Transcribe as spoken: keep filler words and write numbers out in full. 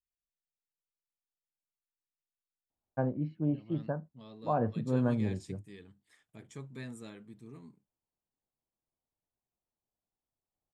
Yani iş mi Ya ben istiysen valla maalesef acı ama ölmen gerekiyor. gerçek diyelim. Bak çok benzer bir durum.